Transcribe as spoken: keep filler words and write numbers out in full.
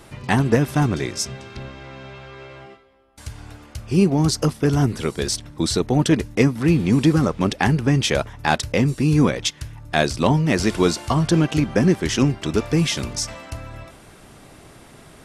and their families. He was a philanthropist who supported every new development and venture at M P U H as long as it was ultimately beneficial to the patients.